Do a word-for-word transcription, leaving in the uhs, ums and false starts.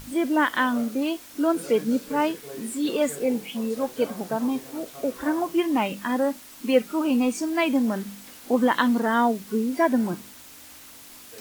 जेब्ला आं बे लन्चपेडनिफ्राय G S L भि रकेट हगारनायखौ अख्राङाव बिरनाय आरो बेरफ्रुहैनायसिम नायदोंमोन, अब्ला आं राव गैयै जादोंमोन।